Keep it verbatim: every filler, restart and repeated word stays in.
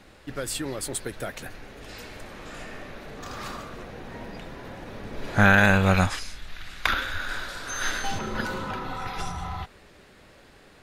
Passion à son spectacle. Euh, voilà.